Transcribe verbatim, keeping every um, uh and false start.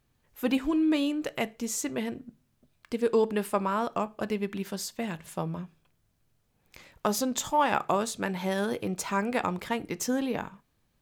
Fordi hun mente, at det simpelthen det vil åbne for meget op, og det vil blive for svært for mig. Og sådan tror jeg også, man havde en tanke omkring det tidligere.